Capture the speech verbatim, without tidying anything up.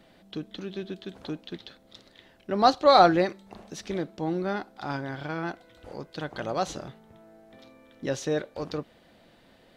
Lo más probable es que me ponga a agarrar otra calabaza y hacer otro